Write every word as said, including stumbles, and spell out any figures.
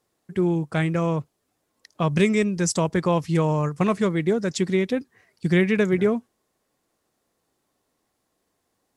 to kind of uh, bring in this topic of your one of your video that you created. You created a video.